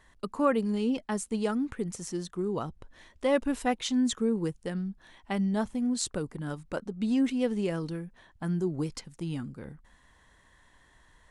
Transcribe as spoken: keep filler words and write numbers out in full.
Accordingly, as the young princesses grew up, their perfections grew with them, and nothing was spoken of but the beauty of the elder and the wit of the younger.